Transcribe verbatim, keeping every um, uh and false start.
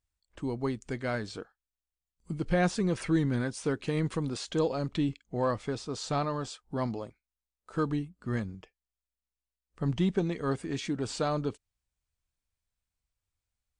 to await the geyser. With the passing of three minutes there came from the still empty orifice a sonorous rumbling. Kirby grinned. From deep in the earth issued a sound of